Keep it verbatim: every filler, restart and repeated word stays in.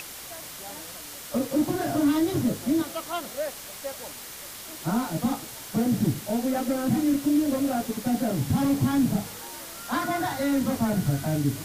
Urukunya rohani sih. Ini tekan. Ah, apa? Permisi. Oh, ya berarti urukunya enggak kita tahu. Hari kan. Ah, enggak eh, bukan tadi.